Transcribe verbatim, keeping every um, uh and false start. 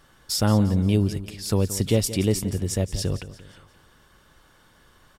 sound and music, so I'd suggest you listen to this episode.